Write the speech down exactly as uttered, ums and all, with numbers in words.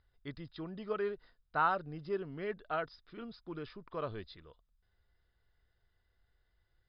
এটি চণ্ডীগড়ের তাঁর নিজের মেড আর্টস ফিল্ম স্কুলে শুট করা হয়েছিল।